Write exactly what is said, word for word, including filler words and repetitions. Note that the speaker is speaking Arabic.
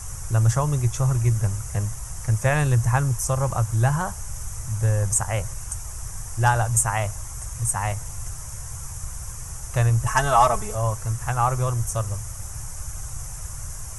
لما شاومينج اتشهر جدا كان كان فعلا الامتحان متسرب قبلها بساعات، لا لا بساعات بساعات كان امتحان العربي اه كان امتحان العربي هو اللي متسرب.